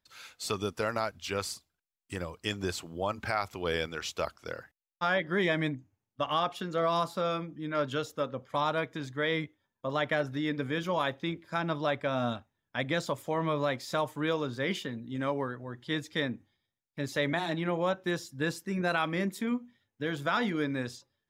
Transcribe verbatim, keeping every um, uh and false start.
so that they're not just, you know, in this one pathway and they're stuck there. I agree. I mean, the options are awesome. You know, just the, the product is great. But like as the individual, I think kind of like a, I guess a form of like self-realization, you know, where, where kids can, can say, man, you know what, this, this thing that I'm into, there's value in this.